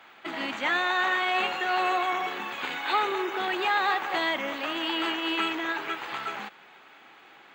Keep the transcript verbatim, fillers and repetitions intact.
जाए तो हमको याद कर लेना।